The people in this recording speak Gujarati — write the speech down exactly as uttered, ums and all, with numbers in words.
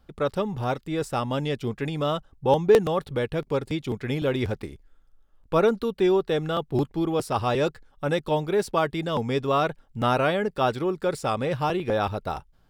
પ્રથમ ભારતીય સામાન્ય ચૂંટણીમાં બોમ્બે નોર્થ બેઠક પરથી ચૂંટણી લડી હતી, પરંતુ તેઓ તેમના ભૂતપૂર્વ સહાયક અને કોંગ્રેસ પાર્ટીના ઉમેદવાર નારાયણ કાજરોલકર સામે હારી ગયા હતા.